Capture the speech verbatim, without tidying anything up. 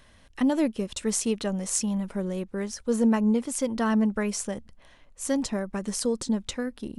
Another gift received on the scene of her labors was the magnificent diamond bracelet sent her by the Sultan of Turkey.